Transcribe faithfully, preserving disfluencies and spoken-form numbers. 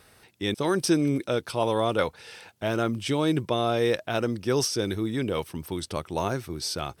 in Thornton, uh, Colorado. And I'm joined by Adam Gilson, who you know from Foos Talk Live, who's uh,